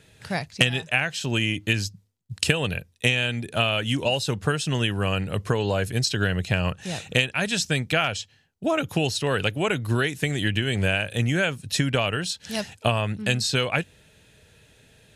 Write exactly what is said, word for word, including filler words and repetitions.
Correct. And yeah. it actually is killing it. And uh, you also personally run a pro-life Instagram account. Yep. And I just think, gosh, what a cool story. Like, what a great thing that you're doing that. And you have two daughters. Yep. Um, mm-hmm. And so I...